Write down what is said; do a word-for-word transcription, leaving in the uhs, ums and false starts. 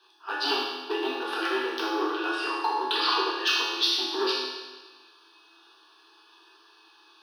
Allí, Benigno Ferrer entabló relación con otros jóvenes condiscípulos